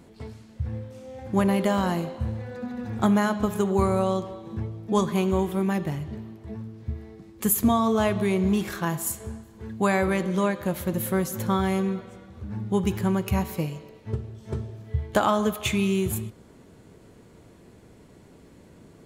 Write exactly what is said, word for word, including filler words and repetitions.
When I die, a map of the world will hang over my bed. The small library in Mijas, where I read Lorca for the first time, will become a cafe. The olive trees